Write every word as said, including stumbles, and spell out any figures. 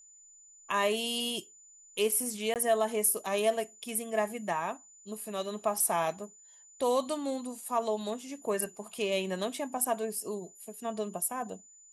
Aí, esses dias ela, resso- aí ela quis engravidar no final do ano passado. Todo mundo falou um monte de coisa, porque ainda não tinha passado isso. o- Foi final do ano passado?